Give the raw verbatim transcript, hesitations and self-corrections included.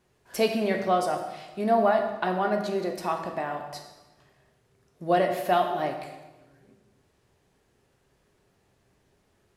Taking your clothes off. You know what? I wanted you to talk about what it felt like